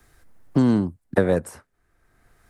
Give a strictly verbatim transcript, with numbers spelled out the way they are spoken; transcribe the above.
Hmm, evet.